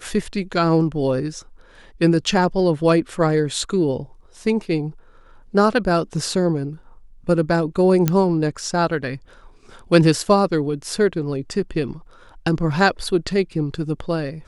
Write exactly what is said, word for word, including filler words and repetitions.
fifty gown boys in the chapel of Whitefriars School, thinking not about the sermon, but about going home next Saturday, when his father would certainly tip him, and perhaps would take him to the play.